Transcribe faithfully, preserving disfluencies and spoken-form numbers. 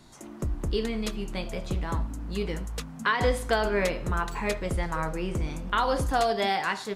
Even if you think that you don't, you do. I discovered my purpose and my reason. I was told that I should